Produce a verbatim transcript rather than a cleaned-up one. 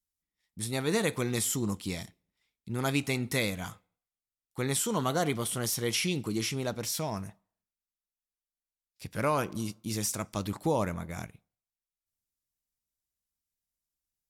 Bisogna vedere quel nessuno chi è, in una vita intera. Quel nessuno magari possono essere cinque diecimila persone, che però gli, gli si è strappato il cuore magari.